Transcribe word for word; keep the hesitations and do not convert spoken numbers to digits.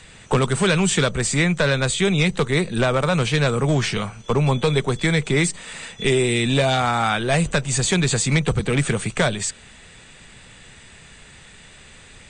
con lo que fue el anuncio de la Presidenta de la Nación, y esto que la verdad nos llena de orgullo, por un montón de cuestiones, que es eh, la, la estatización de yacimientos petrolíferos fiscales.